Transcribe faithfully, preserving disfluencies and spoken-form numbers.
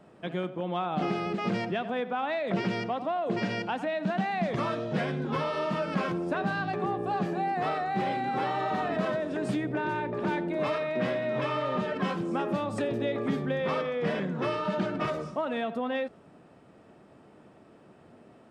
Que pour moi, bien préparé, pas trop, assez allé. Ça m'a réconforté, je suis plein craqué, ma force est décuplée. On est retourné.